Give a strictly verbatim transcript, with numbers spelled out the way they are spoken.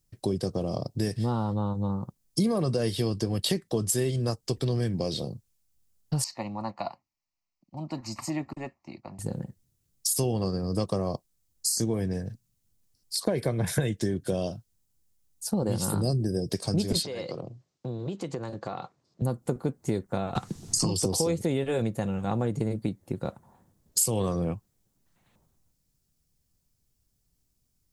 結構いたから。で、まあまあま今の代表ってもう結構全員納得のメンバーじゃん。あ。確かにもうなんか、ほんと実力でっていう感じだよね。そうなのよ。だから、すごいね、深い考えないというか、そうだよな。なんでだよって感じがしないから。うん、見ててなんか、納得っていうか、そうそうそう、こういう人いるみたいなのがあまり出にくいっていうか。そうなのよ。